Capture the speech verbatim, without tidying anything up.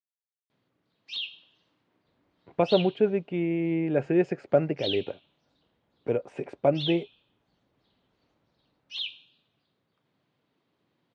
Pasa mucho de que la serie se expande caleta, pero se expande